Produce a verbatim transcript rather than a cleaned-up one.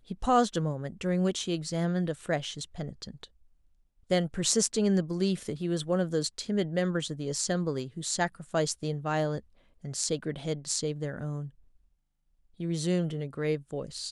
He paused a moment, during which he examined afresh his penitent. Then, persisting in the belief that he was one of those timid members of the assembly who sacrificed the inviolate and sacred head to save their own, he resumed in a grave voice,